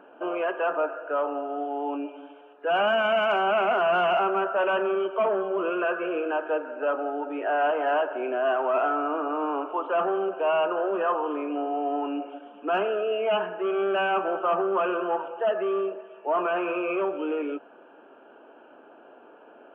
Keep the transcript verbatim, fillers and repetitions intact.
يتفكرون ساء مثلا القوم الذين كذبوا بآياتنا وأنفسهم كانوا يظلمون من يهد الله فهو المهتدي ومن يضلل